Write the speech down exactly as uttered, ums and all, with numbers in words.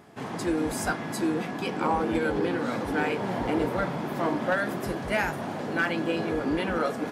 to to get all your minerals, right? And if we're from birth to death not engaging with minerals,